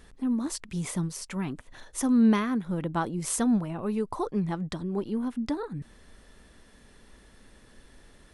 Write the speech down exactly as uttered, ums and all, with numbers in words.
There must be some strength, some manhood about you somewhere, or you couldn't have done what you have done.